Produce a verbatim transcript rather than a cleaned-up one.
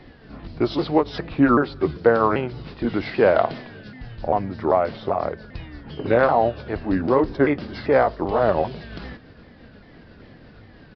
This is what secures the bearing to the shaft on the drive side. Now, if we rotate the shaft around,